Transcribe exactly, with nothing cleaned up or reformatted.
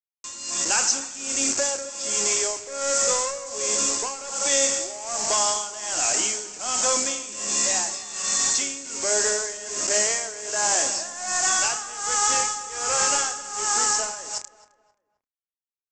Not zucchini, fettuccine, or burger wheat. Bought a big warm bun and a huge hunk of meat. Yeah. Cheeseburger in paradise. Not too particular, not too precise.